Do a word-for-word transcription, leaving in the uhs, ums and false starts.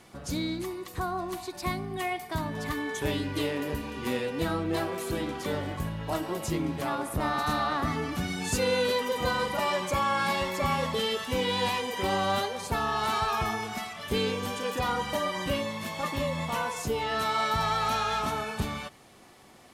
枝头是蝉儿高唱炊烟，月袅袅随着晚风轻飘散。星子坐在窄窄的田埂上，听着脚步噼啪噼啪响。